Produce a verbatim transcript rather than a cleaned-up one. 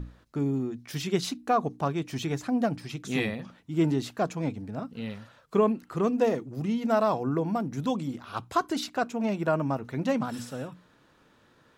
그 주식의 시가 곱하기 주식의 상장 주식수 예. 이게 이제 시가총액입니다. 예. 그럼 그런데 우리나라 언론만 유독 이 아파트 시가총액이라는 말을 굉장히 많이 써요.